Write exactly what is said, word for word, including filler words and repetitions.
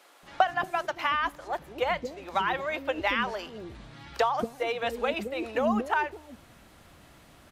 But enough about the past, let's get to the rivalry finale. Dalton Davis wasting no time